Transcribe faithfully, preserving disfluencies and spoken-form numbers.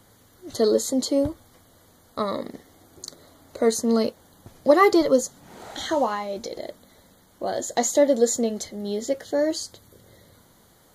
to listen to. Um, personally, what I did was, how I did it was, I started listening to music first,